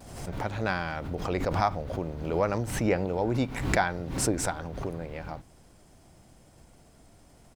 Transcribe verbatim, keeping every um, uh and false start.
พัฒนาบุคลิกภาพของคุณหรือว่าน้ำเสียงหรือว่าวิธีการสื่อสารของคุณอะไรอย่างเงี้ยครับ